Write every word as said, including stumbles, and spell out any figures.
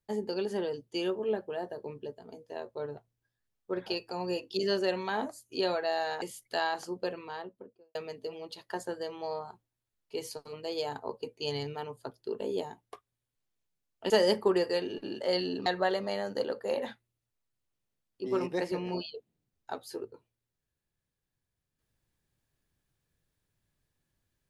Siento que le salió el tiro por la culata, completamente de acuerdo. Porque como que quiso hacer más y ahora está súper mal porque obviamente muchas casas de moda que son de allá o que tienen manufactura allá, se descubrió que el, el mal vale menos de lo que era y por Y un precio deje, muy absurdo.